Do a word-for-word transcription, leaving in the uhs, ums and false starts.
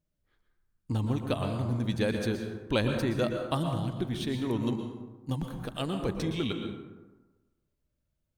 നമ്മൾ കാണണമെന്ന് വിചാരിച്ച് പ്ലാൻ ചെയ്ത ആ നാട്ടുവിഷയങ്ങളൊന്നും നമുക്ക് കാണാൻ പറ്റിയില്ലല്ലോ.